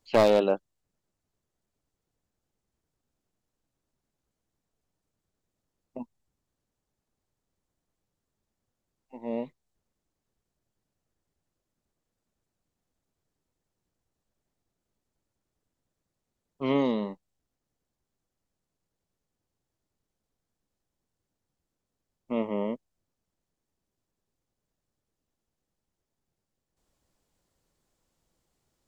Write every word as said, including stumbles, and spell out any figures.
hikayeler. Hı hı. Hmm. Hı hı.